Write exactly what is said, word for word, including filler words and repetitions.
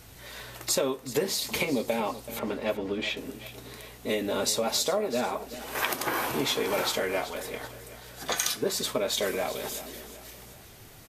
So this came about from an evolution. And uh, so I started out, let me show you what I started out with here. This is what I started out with.